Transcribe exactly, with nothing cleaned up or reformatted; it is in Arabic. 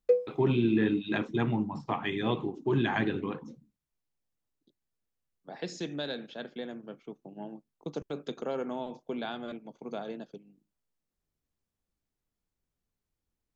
كل الافلام والمسرحيات وفي كل حاجه دلوقتي. بحس بملل، مش عارف ليه لما بشوفهم، هو من كتر التكرار ان هو في كل عمل مفروض علينا فيلم.